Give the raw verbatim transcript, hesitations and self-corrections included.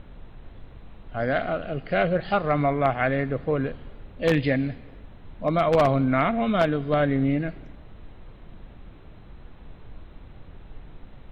هذا الكافر حرم الله عليه دخول الجنة ومأواه النار وما للظالمين